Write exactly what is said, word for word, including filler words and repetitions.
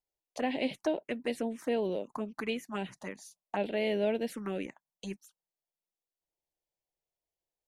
Tras esto empezó un feudo con Chris Masters alrededor de su novia, Eve.